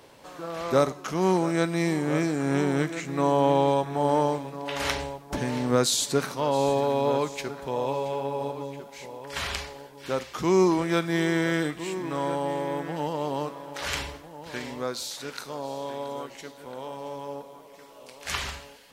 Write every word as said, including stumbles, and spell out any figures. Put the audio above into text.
در کوی نیک نامان پیوسته خاک پا، در کوی نیک نامان پیوسته خاک پا.